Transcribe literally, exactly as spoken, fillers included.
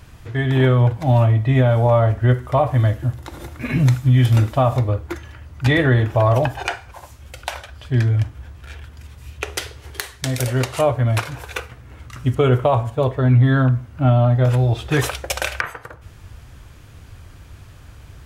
Video on a D I Y drip coffee maker using the top of a Gatorade bottle to make a drip coffee maker. You put a coffee filter in here. uh, I got a little stick